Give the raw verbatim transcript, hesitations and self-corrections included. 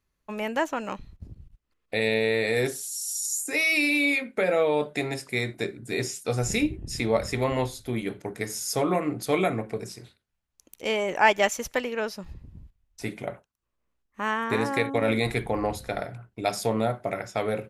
¿Recomiendas o no? Eh, sí, pero tienes que, te- es- o sea, sí, sí, va- sí vamos tú y yo, porque solo, sola no puedes ir. Eh, ah, ya sí es peligroso. Sí, claro. Tienes que ir con Ah, alguien que conozca la zona para saber